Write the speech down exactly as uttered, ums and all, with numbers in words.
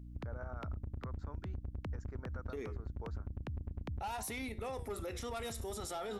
cara Rob Zombie es que meta tanto sí. a su esposa. Ah, sí, no, pues le he hecho varias cosas, ¿sabes?